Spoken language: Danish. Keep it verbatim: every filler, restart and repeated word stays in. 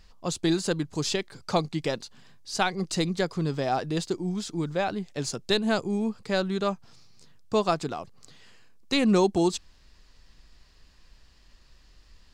og spilles af mit projekt Kongigant. Sangen tænkte jeg kunne være næste uges Uundværlig, altså den her uge, kære lytter, på Radio Loud. Det er no bullshit.